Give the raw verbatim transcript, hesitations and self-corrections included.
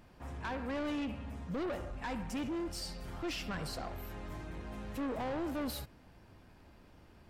I really blew it. I didn't push myself through all of those